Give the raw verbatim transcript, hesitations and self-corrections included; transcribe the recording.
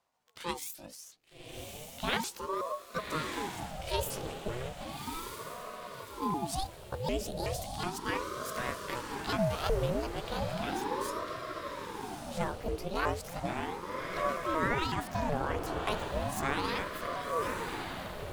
Custos. Castro. Castro. Zie, op deze eerste kerstdag staat een bekende en bekende kerstmuziek. Zo kunt u luisteren naar In the Glory of the Lord met Isaiah van de Juden.